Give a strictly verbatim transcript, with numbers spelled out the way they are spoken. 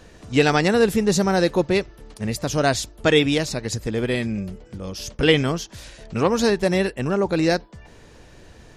Y en la mañana del fin de semana de COPE, en estas horas previas a que se celebren los plenos, nos vamos a detener en una localidad